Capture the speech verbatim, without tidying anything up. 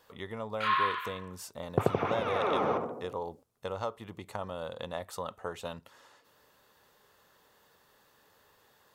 You're going to learn great things, and if you let it, it'll it'll, it'll help you to become a, an excellent person.